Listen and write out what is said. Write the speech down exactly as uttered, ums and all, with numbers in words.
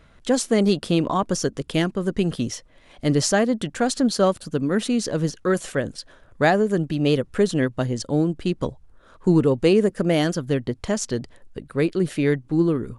Just then he came opposite the camp of the Pinkies, and decided to trust himself to the mercies of his Earth friends, rather than be made a prisoner by his own people, who would obey the commands of their detested but greatly feared Boolaroo.